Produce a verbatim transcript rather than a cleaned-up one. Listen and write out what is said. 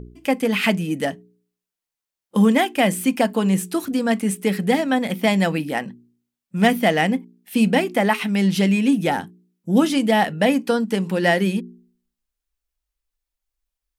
سكة الحديد. هناك سكك استخدمت استخداماً ثانوياً، مثلاً في بيت لحم الجليلية وجد بيت تمبولاري